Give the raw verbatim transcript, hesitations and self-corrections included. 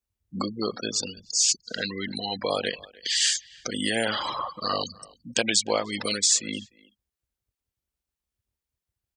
Google this and, and read more about it. But yeah, um, that is why we're going to see